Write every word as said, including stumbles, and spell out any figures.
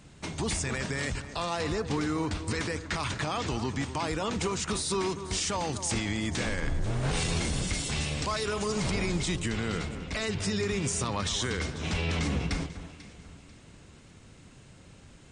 Bu senede aile boyu ve de kahkaha dolu bir bayram coşkusu Show T V'de. Bayramın birinci günü, Eltilerin Savaşı.